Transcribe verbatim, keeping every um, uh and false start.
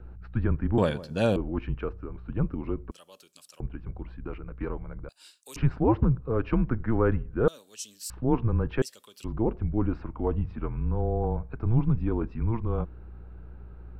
Студенты и бывают, да? Очень часто студенты уже подрабатывают на втором, третьем курсе, даже на первом иногда. Очень сложно о чем-то говорить, да? Очень сложно начать какой-то разговор, тем более с руководителем, но это нужно делать, и нужно